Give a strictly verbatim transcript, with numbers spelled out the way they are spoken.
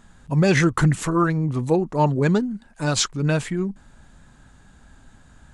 "A measure conferring the vote on women?" asked the nephew.